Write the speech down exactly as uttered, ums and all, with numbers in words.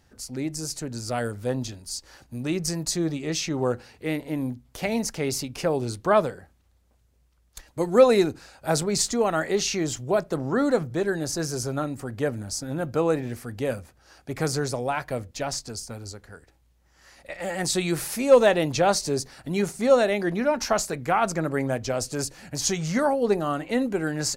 It leads us to a desire of vengeance. It leads into the issue where, in, in Cain's case, he killed his brother. But really, as we stew on our issues, what the root of bitterness is, is an unforgiveness, an inability to forgive, because there's a lack of justice that has occurred. And so you feel that injustice, and you feel that anger, and you don't trust that God's going to bring that justice, and so you're holding on in bitterness,